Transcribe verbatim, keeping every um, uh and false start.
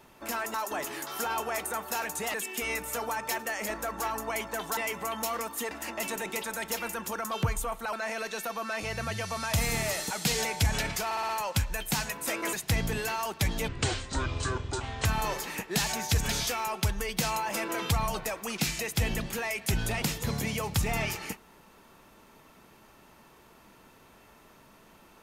Kanye way, fly wags, I'm flat to death. Kid, so I gotta hit the wrong way. The right remote tip, enter the get to the givens and put on my wings so I fly on the hill just over my head and my over my head. I really gotta go. No time to take us to stay below. Then get no. Life is just a show when we all hit the road that we just in the play today. Could be your day.